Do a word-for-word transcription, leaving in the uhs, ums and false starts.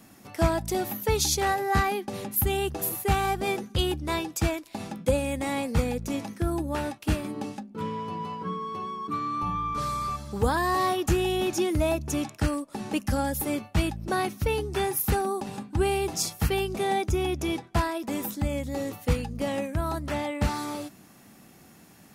Caught a fish alive. Six, seven, eight, nine, ten. Then I let it go walking. Why did you let it go? Because it bit my finger so. Which finger did it bite? This little finger on the right.